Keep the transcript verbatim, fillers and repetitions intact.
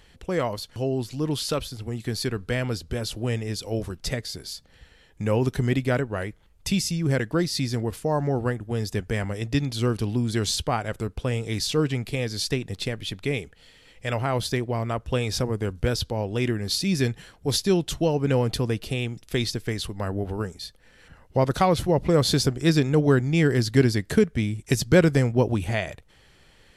playoffs holds little substance when you consider Bama's best win is over Texas. No, the committee got it right. T C U had a great season with far more ranked wins than Bama and didn't deserve to lose their spot after playing a surging Kansas State in a championship game. And Ohio State, while not playing some of their best ball later in the season, was still twelve and oh until they came face-to-face with my Wolverines. While the college football playoff system isn't nowhere near as good as it could be, it's better than what we had.